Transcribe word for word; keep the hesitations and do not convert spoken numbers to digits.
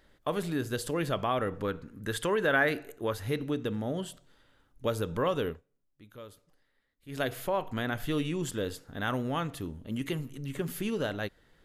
obviously the story's about her, but the story that I was hit with the most was the brother, because he's like, fuck, man, I feel useless and I don't want to. And you can you can feel that. Like,